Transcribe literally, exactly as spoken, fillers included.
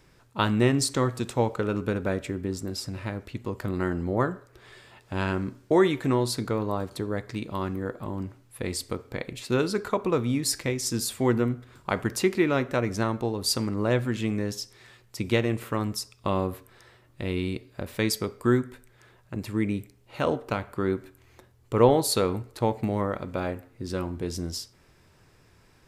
and then start to talk a little bit about your business and how people can learn more. Um, or you can also go live directly on your own Facebook page. So there's a couple of use cases for them. I particularly like that example of someone leveraging this to get in front of a, a Facebook group and to really help that group, but also talk more about his own business.